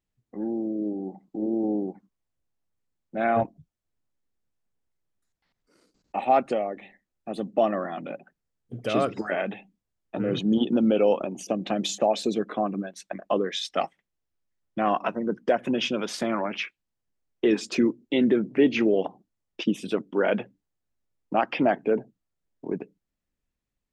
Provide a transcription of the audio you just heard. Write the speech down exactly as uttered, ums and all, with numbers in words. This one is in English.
Ooh, ooh. Now, a hot dog has a bun around it, It which is does. bread, and Mm. there's meat in the middle, and sometimes sauces or condiments and other stuff. Now, I think the definition of a sandwich is two individual pieces of bread, not connected, with